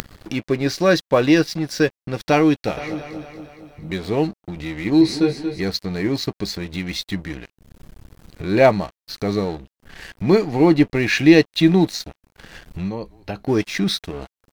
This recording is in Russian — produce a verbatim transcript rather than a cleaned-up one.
и понеслась по лестнице на второй этаж. Бизон удивился и остановился посреди вестибюля. «Ляма», — сказал он, — «мы вроде пришли оттянуться, но такое чувство,